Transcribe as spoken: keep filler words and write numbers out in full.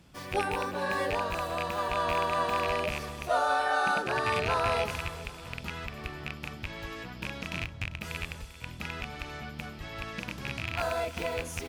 For all my life, for all my life. I can see